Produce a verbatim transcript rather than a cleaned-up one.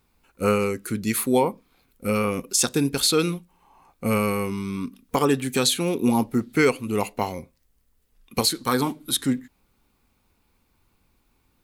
euh, que des fois, euh, certaines personnes, euh, par l'éducation, ont un peu peur de leurs parents. Parce que, par exemple, ce que